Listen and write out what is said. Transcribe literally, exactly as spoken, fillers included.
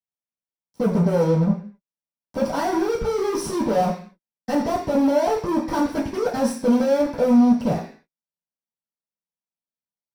said the Dame. "But I will be your suitor, and that the Lord will comfort you as the Lord only can."